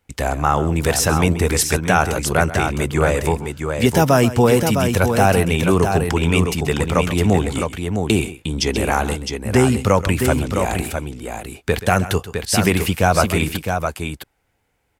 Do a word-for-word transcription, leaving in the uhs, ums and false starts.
ma universalmente rispettata durante il Medioevo, vietava ai poeti di trattare nei loro componimenti delle proprie mogli e, in generale, dei propri familiari. Pertanto si verificava che